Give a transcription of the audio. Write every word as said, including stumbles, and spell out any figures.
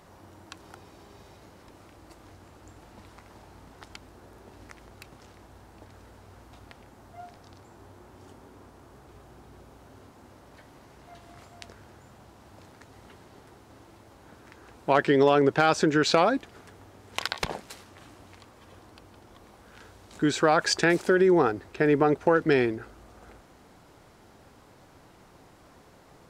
Walking along the passenger side, Goose Rocks Tank thirty-one, Kennebunkport, Maine.